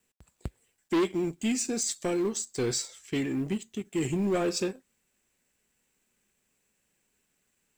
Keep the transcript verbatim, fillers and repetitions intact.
Wegen dieses Verlustes fehlen wichtige Hinweise